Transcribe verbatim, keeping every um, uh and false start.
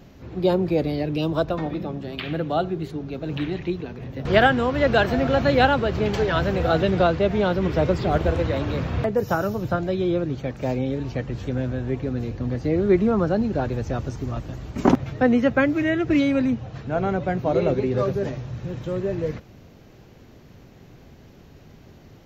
Game कह रहे हैं यार, गेम खत्म होगी तो हम जाएंगे। मेरे बाल भी, भी सूख गए, पहले गीले ठीक लग रहे थे यार। नौ बजे घर से निकला था, ग्यारह बज गए इनको यहाँ से निकालते निकालते। अभी यहाँ से मोटरसाइकिल स्टार्ट करके जाएंगे। इधर सारों को पसंद है ये वाली शर्ट कह रही है, ये वाली शर्ट अच्छी है। मैं वीडियो में देखता हूँ कैसे, वीडियो में मजा नहीं करा रही वैसे, आपस की बात है। मैं नीचे पैंट भी ले लूँ फिर यही वाली? ना ना ना पैंट फारो लग रही है।